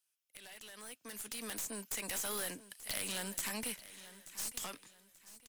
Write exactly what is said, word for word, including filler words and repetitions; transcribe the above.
eller et eller andet, ikke? Men fordi man sådan tænker sig ud af en, af en eller anden tankestrøm.